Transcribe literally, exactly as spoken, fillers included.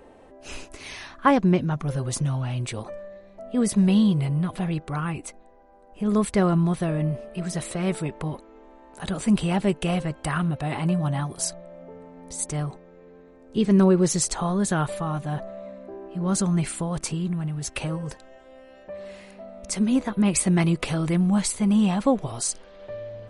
I admit my brother was no angel. He was mean and not very bright. He loved our mother and he was a favourite, but I don't think he ever gave a damn about anyone else. Still, even though he was as tall as our father, he was only fourteen when he was killed. To me, that makes the men who killed him worse than he ever was.